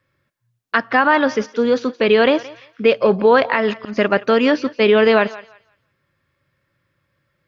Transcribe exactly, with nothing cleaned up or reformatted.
Acaba los estudios superiores de oboe al Conservatorio Superior de Barcelona.